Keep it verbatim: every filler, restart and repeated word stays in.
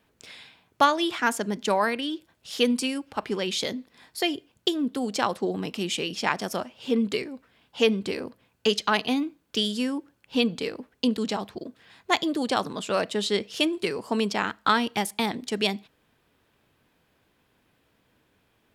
Bali has a majority Hindu population, 所以印度教徒我们也可以学一下，叫做 Hindu, Hindu, H I N D U, Hindu, 印度教徒。那印度教怎么说？就是 Hindu 后面加 I S M 就变